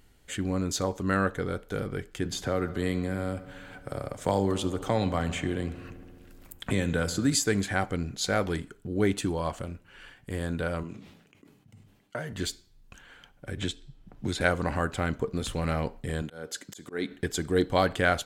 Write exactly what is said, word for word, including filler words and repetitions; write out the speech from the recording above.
She won in South America that uh, the kids touted being uh, uh, followers of the Columbine shooting. And uh, so these things happen, sadly, way too often. And um, I just, I just was having a hard time putting this one out. And uh, it's it's a great it's a great podcast.